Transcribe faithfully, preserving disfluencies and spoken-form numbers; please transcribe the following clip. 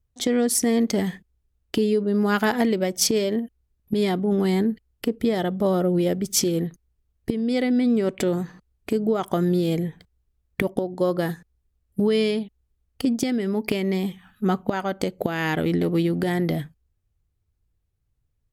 Cultural center kiyubo i mwaka alip acel mia abongwen ki pyeraboro wiye abicel pi mite me nyuto ki gwoko myel, tuko goga, wer ki jami mukene ma kwako tekwaro i lobo Uganda.